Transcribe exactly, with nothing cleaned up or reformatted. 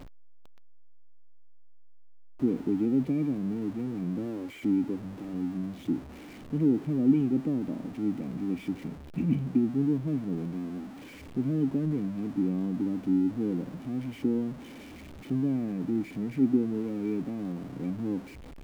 对，我觉得家长没有监管到是一个很大的因素。但是我看到另一个报道，就是讲这个事情，一个公众号上的文章嘛，就他的观点还比较比较独特的。他是说，现在就是城市规模越来越大了，然后